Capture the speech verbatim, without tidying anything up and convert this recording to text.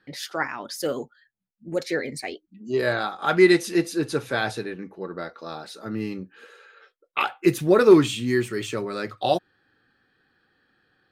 Stroud. So what's your insight? Yeah. I mean, it's, it's, it's a fascinating quarterback class. I mean, I, it's one of those years, Rachel, where like all